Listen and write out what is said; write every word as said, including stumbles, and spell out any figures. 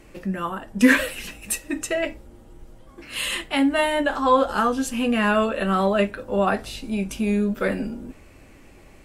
not do anything today. And then I'll I'll just hang out and I'll like watch YouTube and